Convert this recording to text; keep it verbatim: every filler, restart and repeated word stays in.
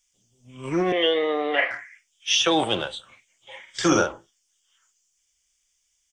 human chauvinism to them.